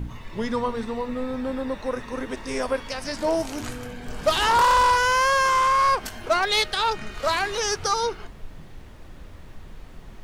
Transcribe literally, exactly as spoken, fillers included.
Güey, no mames, no mames, no, no, no, no, no, corre, corre, vete, a ver qué haces, no. ¡Ah! ¡Raulito! ¡Raulito!